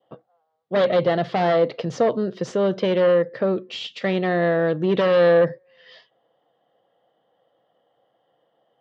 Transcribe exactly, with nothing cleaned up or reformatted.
white identified consultant, facilitator, coach, trainer, leader.